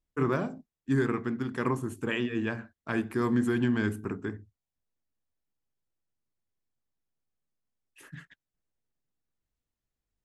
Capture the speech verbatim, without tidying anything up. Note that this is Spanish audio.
¿verdad? Y de repente el carro se estrella y ya, ahí quedó mi sueño y me desperté.